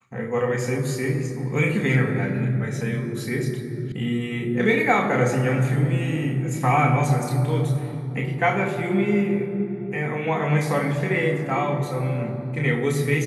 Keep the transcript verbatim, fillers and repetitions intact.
Agora vai sair o sexto. O ano que vem, na verdade, né? Vai sair o sexto. E é bem legal, cara. Assim, é um filme. Você fala, ah, nossa, mas tem todos. É que cada filme é uma, é uma história diferente e tal. São. Que nem o Ghostface.